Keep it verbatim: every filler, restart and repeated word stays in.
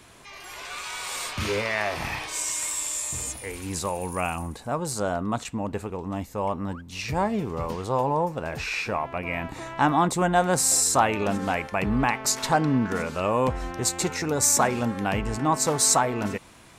Yes! A's all round. That was uh, much more difficult than I thought, and the gyro was all over their shop again. Um, on to another Silent Night by Max Tundra, though. This titular Silent Night is not so silent.